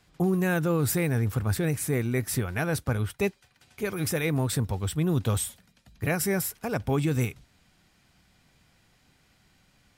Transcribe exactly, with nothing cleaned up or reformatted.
Una docena de informaciones seleccionadas para usted que revisaremos en pocos minutos, gracias al apoyo de